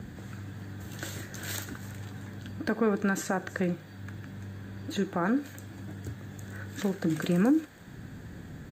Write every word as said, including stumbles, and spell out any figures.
Такой вот насадкой тюльпан, желтым кремом.